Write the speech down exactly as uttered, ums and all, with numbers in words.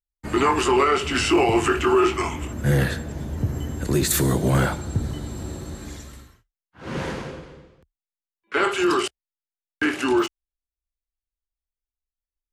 And that was the last you saw of Victor Reznov? Yes. At least for a while. After you were saved, you were